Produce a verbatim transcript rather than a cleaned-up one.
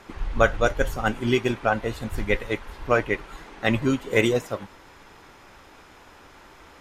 but workers on illegal plantations get exploited and huge areas of